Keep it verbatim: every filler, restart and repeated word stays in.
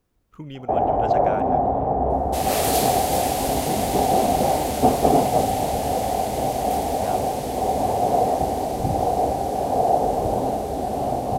พรุ่งนี้มันวันหยุดราชการครับ